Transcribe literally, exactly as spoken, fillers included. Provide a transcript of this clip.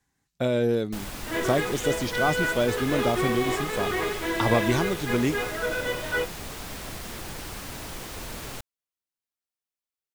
ähm, zeigt es, dass die Straßen frei ist, nur man darf ja nirgends hinfahren. Aber wir haben uns überlegt,